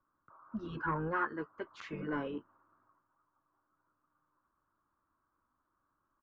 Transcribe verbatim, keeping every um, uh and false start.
兒童壓力的處理